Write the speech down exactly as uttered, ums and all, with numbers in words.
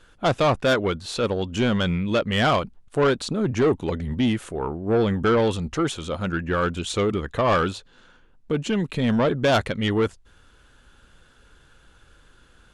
I thought that would settle Jim and let me out, for it's no joke lugging beef or rolling barrels and tierces a hundred yards or so to the cars. But Jim came right back at me with,